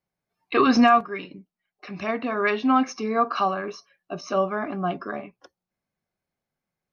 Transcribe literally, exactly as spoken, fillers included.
It was now green, compared to original exterior colors of silver and light grey.